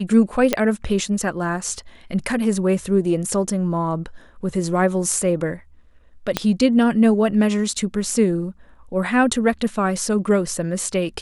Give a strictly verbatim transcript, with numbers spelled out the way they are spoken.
He grew quite out of patience at last, and cut his way through the insulting mob with his rival's saber. But he did not know what measures to pursue, or how to rectify so gross a mistake.